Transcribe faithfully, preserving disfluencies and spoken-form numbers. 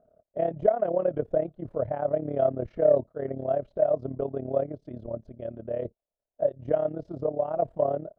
And John, I wanted to thank you for having me on the show, Creating Lifestyles and Building Legacies, once again today. Uh, John, this is a lot of fun.